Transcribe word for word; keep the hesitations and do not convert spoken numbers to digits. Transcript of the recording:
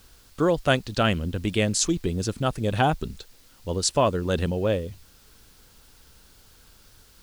Burl thanked Diamond and began sweeping as if nothing had happened, while his father led him away.